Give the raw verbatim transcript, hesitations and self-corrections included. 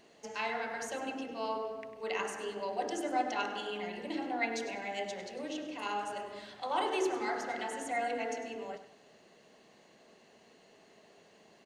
I remember so many people would ask me, well, what does the red dot mean? Are you going to have an arranged marriage, or do you worship cows? And a lot of these remarks weren't necessarily meant to be malicious.